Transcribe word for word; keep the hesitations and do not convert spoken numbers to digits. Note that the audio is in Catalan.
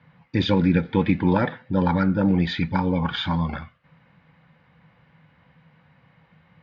És el director titular de la Banda Municipal de Barcelona.